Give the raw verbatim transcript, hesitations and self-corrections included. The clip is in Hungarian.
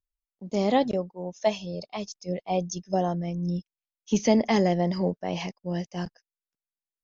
De ragyogó, fehér egytől egyig valamennyi, hiszen eleven hópelyhek voltak.